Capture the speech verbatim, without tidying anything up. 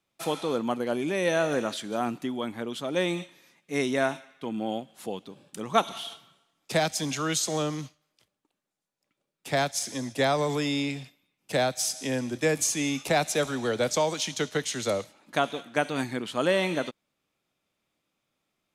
foto del mar de Galilea, de la ciudad antigua en Jerusalén. Ella tomó foto de los gatos. Cats in Jerusalem, cats in Galilee, cats in the Dead Sea, cats everywhere. That's all that she took pictures of. Gato, gatos en Jerusalén, gatos